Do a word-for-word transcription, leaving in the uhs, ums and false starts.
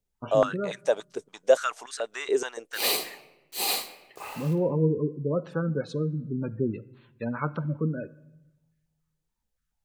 عشان اه كده. انت بت- بتدخل فلوس قد ايه، اذا انت ناجح. ما هو هو دلوقتي فعلا بيحسبوها بالماديه. يعني حتى احنا كنا